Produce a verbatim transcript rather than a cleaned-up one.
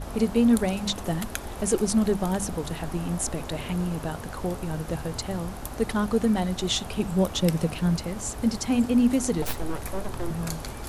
It had been arranged that, as it was not advisable to have the inspector hanging about the courtyard of the hotel, the clerk or the manager should keep watch over the Countess and detain any visitors who were further from her.